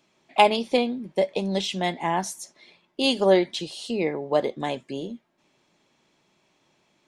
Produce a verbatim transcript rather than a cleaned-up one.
Anything? the Englishman asked, eager to hear what it might be.